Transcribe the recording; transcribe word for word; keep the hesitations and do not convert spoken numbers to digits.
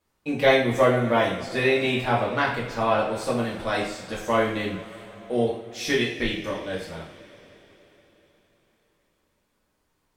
in game with Roman Reigns? Do they need to have a McIntyre or someone in place to dethrone him, or should it be Brock Lesnar?